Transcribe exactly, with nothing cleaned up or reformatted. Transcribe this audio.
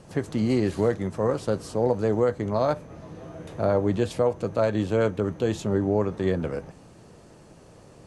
fifty years working for us. That's all of their working life. Uh, we just felt that they deserved a decent reward at the end of it.